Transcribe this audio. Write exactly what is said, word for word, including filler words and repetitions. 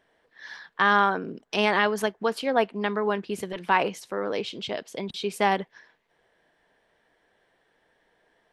Um, and I was like, what's your like number one piece of advice for relationships? And she said,